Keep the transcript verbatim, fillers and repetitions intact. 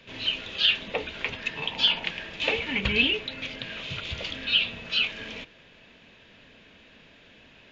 Hey, honey.